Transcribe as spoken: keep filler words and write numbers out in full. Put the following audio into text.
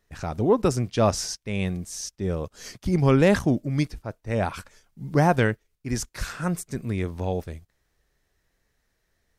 The world doesn't just stand still. Rather, it is constantly evolving.